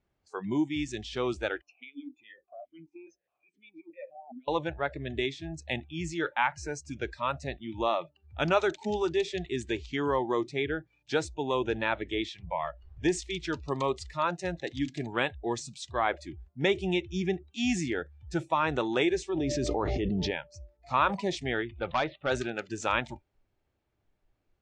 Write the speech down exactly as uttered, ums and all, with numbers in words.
for movies and shows that are tailored to your preferences. This means you'll get more relevant recommendations and easier access to the content you love. Another cool addition is the Hero Rotator, just below the navigation bar. This feature promotes content that you can rent or subscribe to, making it even easier to find the latest releases or hidden gems. Kam Kashmiri, the Vice President of Design for